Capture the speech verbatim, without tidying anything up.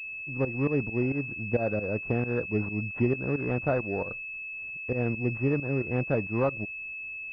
like really believed that a, a candidate was legitimately anti-war and legitimately anti-drug war.